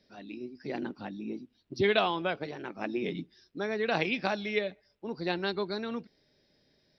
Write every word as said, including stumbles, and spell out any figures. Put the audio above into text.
खाली है जी, खजाना खाली है जी, ਜਿਹੜਾ ਆਉਂਦਾ खजाना खाली है जी। मैं कहा ਜਿਹੜਾ है ही खाली है ਉਹਨੂੰ खजाना क्यों कहने, ਉਹਨੂੰ